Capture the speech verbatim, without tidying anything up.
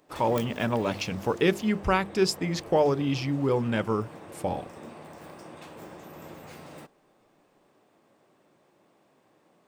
calling an election. For if you practice these qualities, you will never fall.